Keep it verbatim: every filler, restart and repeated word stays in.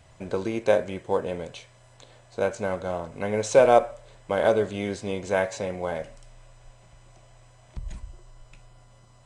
and delete that viewport image. So that's now gone. And I'm going to set up my other views in the exact same way.